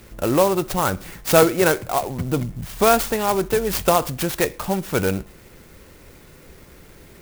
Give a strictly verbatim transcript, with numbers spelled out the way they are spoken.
a lot of the time. So, you know, uh, the first thing I would do is start to just get confident